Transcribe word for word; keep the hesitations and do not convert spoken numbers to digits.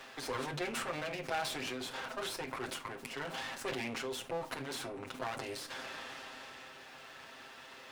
is evident from many passages of sacred scripture that angels spoke in assumed bodies.